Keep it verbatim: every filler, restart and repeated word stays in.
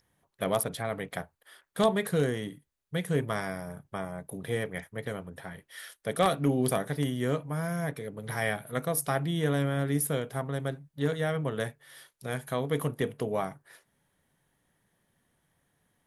แต่ว่าสัญชาติอเมริกันก็ไม่เคยไม่เคยมามากรุงเทพไงไม่เคยมาเมืองไทยแต่ก็ดูสารคดีเยอะมากเกี่ยวกับเมืองไทยอ่ะแล้วก็สต u ดี้อะไรมารีเสิร์ชทำอะไรมาเยอะแยะไปหมดเลยนะเขาก็เป็นคนเตรียมตัว